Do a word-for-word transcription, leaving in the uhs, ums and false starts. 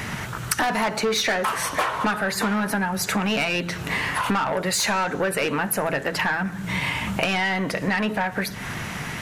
I've had two strokes. My first one was when I was twenty-eight. My oldest child was eight months old at the time. And ninety-five percent